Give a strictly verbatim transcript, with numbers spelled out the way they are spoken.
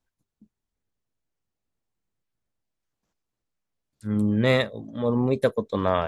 うんね、俺も見たことない。